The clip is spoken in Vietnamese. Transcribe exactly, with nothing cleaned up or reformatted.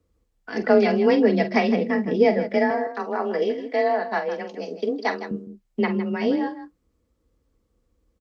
Ờ, công nhận mấy người Nhật thầy thì ta nghĩ ra được cái đó. Ông ông nghĩ cái đó là thời năm một nghìn chín trăm năm mươi mấy đó.